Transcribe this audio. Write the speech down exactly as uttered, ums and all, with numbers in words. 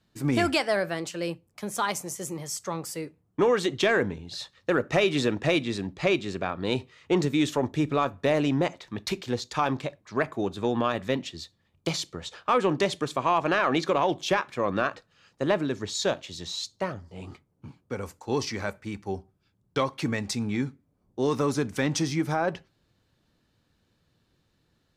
Me. He'll get there eventually. Conciseness isn't his strong suit. Nor is it Jeremy's. There are pages and pages and pages about me. Interviews from people I've barely met. Meticulous time-kept records of all my adventures. Desperous. I was on Desperous for half an hour and he's got a whole chapter on that. The level of research is astounding. But of course you have people documenting you. All those adventures you've had.